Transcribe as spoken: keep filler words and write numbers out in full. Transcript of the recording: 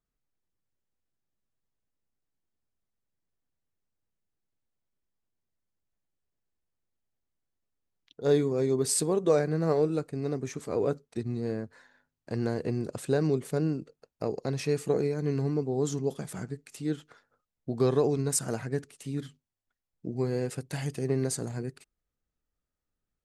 ايوه ايوه، بس برضو يعني انا هقول لك ان انا بشوف اوقات ان ان ان الافلام والفن، او انا شايف رايي يعني ان هم بوظوا الواقع في حاجات كتير، وجرأوا الناس على حاجات كتير، وفتحت عين الناس على حاجات كتير.